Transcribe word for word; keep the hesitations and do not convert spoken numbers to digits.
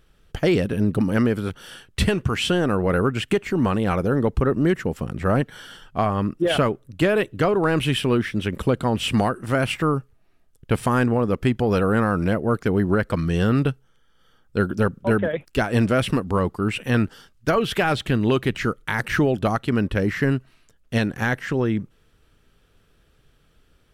pay it. And I mean, if it's ten percent or whatever, just get your money out of there and go put it in mutual funds, right? Um, yeah. So get it. Go to Ramsey Solutions and click on SmartVestor to find one of the people that are in our network that we recommend. They're they're they're okay. got investment brokers, and those guys can look at your actual documentation and actually